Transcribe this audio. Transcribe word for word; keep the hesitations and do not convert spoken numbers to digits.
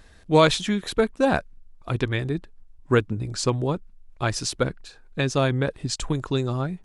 "Why should you expect that?" I demanded, reddening somewhat, I suspect, as I met his twinkling eye.